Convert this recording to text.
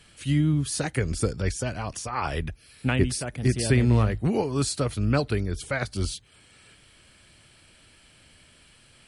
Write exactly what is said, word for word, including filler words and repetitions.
few seconds that they sat outside, ninety it's, seconds, it yeah, seemed maybe. like, whoa, this stuff's melting as fast as